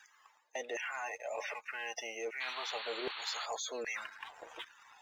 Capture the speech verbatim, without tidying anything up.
At the height of popularity, every member of the group was a household name.